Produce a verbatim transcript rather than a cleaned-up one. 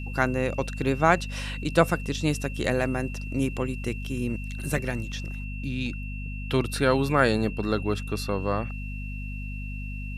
Bałkany odkrywać i to faktycznie jest taki element jej polityki zagranicznej. I Turcja uznaje niepodległość Kosowa.